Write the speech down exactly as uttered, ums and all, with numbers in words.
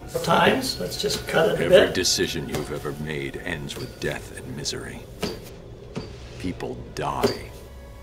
Times, let's just cut it a bit. Every decision you've ever made ends with death and misery. People die